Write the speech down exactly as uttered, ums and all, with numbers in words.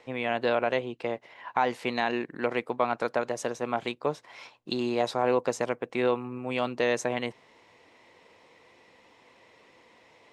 y millones de dólares y que al final los ricos van a tratar de hacerse más ricos y eso es algo que se ha repetido muy onde veces en